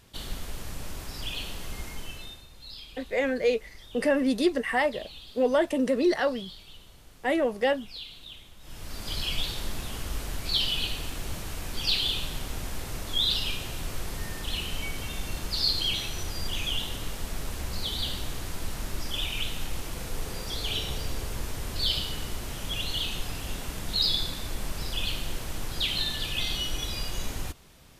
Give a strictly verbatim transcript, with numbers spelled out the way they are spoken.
عارف يعمل ايه، وكان بيجيب الحاجة. والله كان جميل قوي. ايوه بجد.